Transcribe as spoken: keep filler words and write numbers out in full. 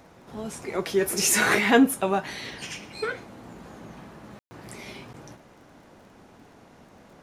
Rausgehen. Okay, jetzt nicht so ganz, aber